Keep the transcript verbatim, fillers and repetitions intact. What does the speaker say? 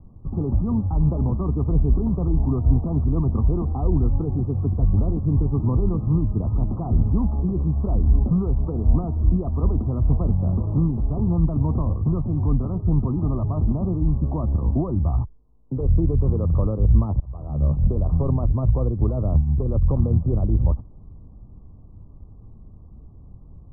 Selección Andal Motor te ofrece treinta vehículos Nissan kilómetro cero a unos precios espectaculares entre sus modelos Micra, Qashqai, Juke y X-Trail. No esperes más y aprovecha las ofertas. Nissan Andal Motor. Nos encontrarás en Polígono La Paz, nave veinticuatro, Huelva. Despídete de los colores más apagados, de las formas más cuadriculadas, de los convencionalismos.